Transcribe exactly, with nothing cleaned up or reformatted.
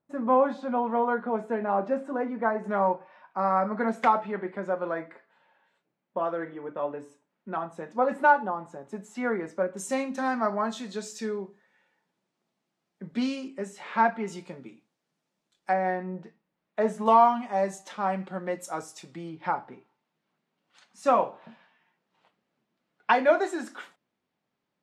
emotional roller coaster now. Just to let you guys know, um, I'm gonna stop here because of like bothering you with all this nonsense. Well, it's not nonsense, it's serious, but at the same time I want you just to be as happy as you can be, and as long as time permits us to be happy. So I know this is